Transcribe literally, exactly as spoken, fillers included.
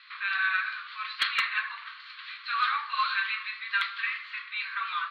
користує екоплюс. Цього року він відвідав тридцять дві громади.